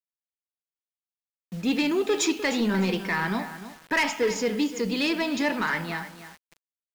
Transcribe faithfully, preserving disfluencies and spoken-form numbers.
Divenuto cittadino americano, presta il servizio di leva in Germania.